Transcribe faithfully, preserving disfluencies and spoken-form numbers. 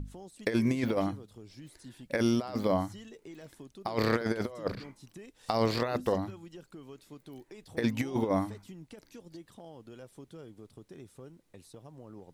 el nido, el lado, alrededor, al rato, el yugo.